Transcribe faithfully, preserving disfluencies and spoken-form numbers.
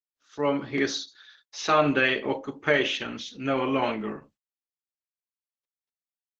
from his Sunday occupations no longer.